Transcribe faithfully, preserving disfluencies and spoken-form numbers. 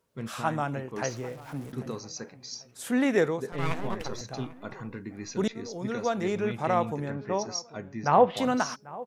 한만을 달게 합니다. 순리대로 우리는 오늘과 내일을 바라보면서 나 없이는